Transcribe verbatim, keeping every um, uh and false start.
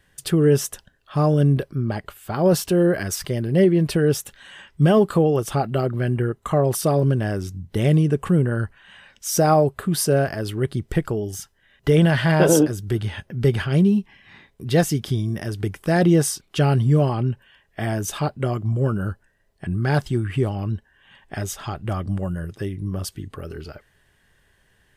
tourist, Holland McAllister as Scandinavian tourist, Mel Cole as hot dog vendor, Carl Solomon as Danny the crooner, Sal Cusa as Ricky Pickles, Dana Haas as Big Big Heine, Jesse Keene as Big Thaddeus, John Huon as Hot Dog Mourner, and Matthew Huon as Hot Dog Mourner. They must be brothers.